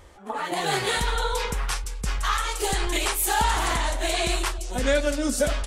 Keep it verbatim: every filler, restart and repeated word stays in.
I never knew I could be so happy. I never knew so.